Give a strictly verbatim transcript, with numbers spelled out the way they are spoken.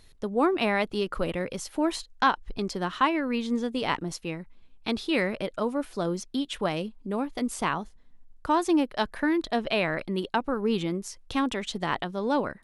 The warm air at the equator is forced up into the higher regions of the atmosphere, and here it overflows each way, north and south, causing a, a current of air in the upper regions counter to that of the lower.